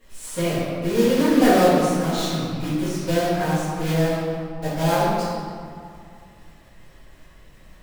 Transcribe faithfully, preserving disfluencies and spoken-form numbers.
So, we remember our discussion in this broadcast here about